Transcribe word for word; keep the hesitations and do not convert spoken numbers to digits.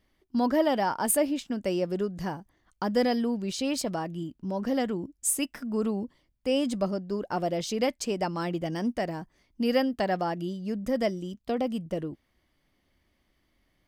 ಮೊಘಲರ ಅಸಹಿಷ್ಣುತೆಯ ವಿರುದ್ಧ, ಅದರಲ್ಲೂ ವಿಶೇಷವಾಗಿ ಮೊಘಲರು ಸಿಖ್ ಗುರು ತೇಜ್ ಬಹದ್ದೂರ್ ಅವರ ಶಿರಚ್ಛೇದ ಮಾಡಿದ ನಂತರ, ನಿರಂತರವಾಗಿ ಯುದ್ಧದಲ್ಲಿ ತೊಡಗಿದ್ದರು.